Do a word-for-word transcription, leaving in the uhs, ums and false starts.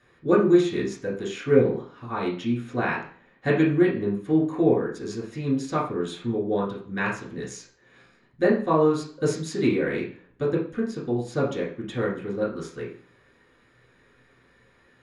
One wishes that the shrill, high G-flat had been written in full chords as the theme suffers from a want of massiveness. Then follows a subsidiary, but the principal subject returns relentlessly.